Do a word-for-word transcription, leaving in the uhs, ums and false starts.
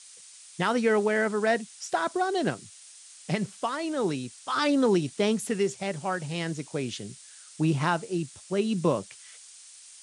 Now that you're aware of a red, stop running them. And finally, finally, thanks to this head, heart, hands equation, we have a playbook